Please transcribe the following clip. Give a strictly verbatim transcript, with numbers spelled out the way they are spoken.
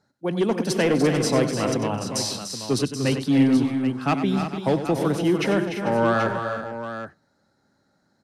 When you look at the state of women's cycling at the moment, does it make you happy, hopeful for the future, or